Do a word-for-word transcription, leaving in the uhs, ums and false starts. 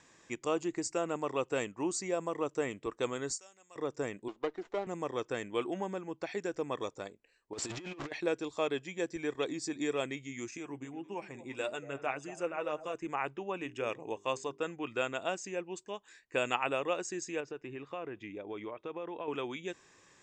في طاجكستان مرتين، روسيا مرتين، تركمانستان مرتين، أوزبكستان مرتين، والأمم المتحدة مرتين. وسجل الرحلات الخارجية للرئيس الإيراني يشير بوضوح إلى أن تعزيز العلاقات مع الدول الجارة وخاصة بلدان آسيا الوسطى كان على رأس سياسته الخارجية، ويعتبر أولوية